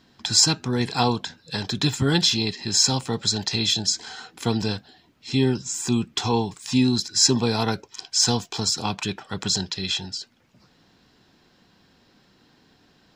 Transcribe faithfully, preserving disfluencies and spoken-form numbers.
to separate out and to differentiate his self-representations from the hitherto fused symbiotic self plus object representations.